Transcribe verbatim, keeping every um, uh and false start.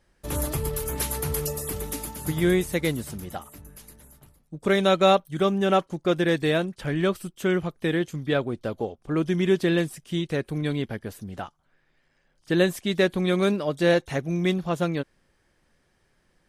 브이오에이 세계뉴스입니다. 우크라이나가 유럽연합 국가들에 대한 전력 수출 확대를 준비하고 있다고 볼로디미르 젤렌스키 대통령이 밝혔습니다. 젤렌스키 대통령은 어제 대국민 화상연